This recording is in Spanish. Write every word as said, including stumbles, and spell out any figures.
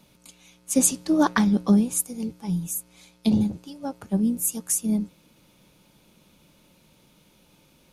Se sitúa al oeste del país, en la antigua Provincia Occidental.